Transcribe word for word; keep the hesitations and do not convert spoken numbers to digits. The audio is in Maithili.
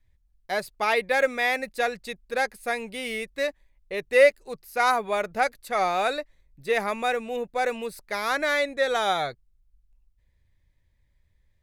स्पाइडरमैन चलचित्रक सङ्गीत एतेक उत्साहवर्धक छल जे हमर मुँह पर मुस्कान आनि देलक।